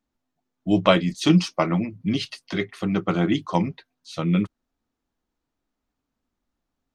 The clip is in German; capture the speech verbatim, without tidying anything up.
wobei die Zündspannung nicht direkt von der Batterie kommt, sondern